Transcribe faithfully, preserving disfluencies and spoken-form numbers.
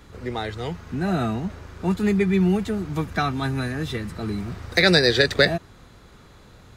demais, não? Não. Ontem eu nem bebi muito, eu vou ficar mais um energético ali. Viu? É que não é energético, é? É.